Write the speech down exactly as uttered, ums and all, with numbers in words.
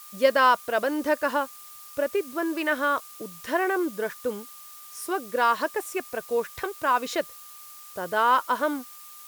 यदा प्रबन्धकः प्रतिद्वन्द्विनः उद्धरणं द्रष्टुं स्वग्राहकस्य प्रकोष्ठं प्राविशत् तदा अहं